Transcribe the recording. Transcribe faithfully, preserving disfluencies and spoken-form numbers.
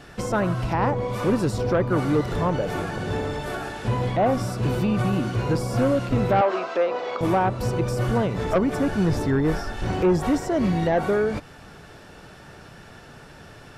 Sign CAT? What is a striker wheeled combat vehicle? S V B, the Silicon Valley Bank collapse explained. Are we taking this serious? Is this another